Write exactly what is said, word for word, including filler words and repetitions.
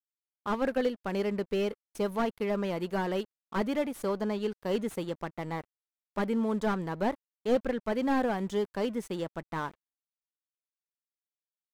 அவர்களில் பனிரண்டு பேர் செவ்வாய்க்கிழமை அதிகாலை அதிரடி சோதனையில் கைது செய்யப்பட்டனர். பதிமூன்றாம் நபர் ஏப்ரல் பதினாறு அன்று கைது செய்யப்பட்டார்.